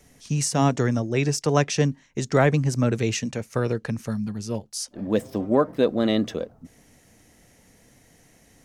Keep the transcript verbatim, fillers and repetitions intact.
he saw during the latest election is driving his motivation to further confirm the results. With the work that went into it,